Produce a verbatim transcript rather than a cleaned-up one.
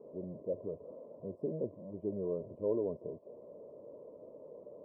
didn't get to it. And it seemed like Virginia were in control at one stage.